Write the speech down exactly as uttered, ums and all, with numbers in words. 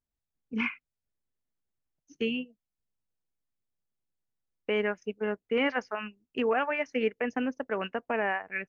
Sí, pero sí, pero tienes razón. Igual voy a seguir pensando esta pregunta para regresar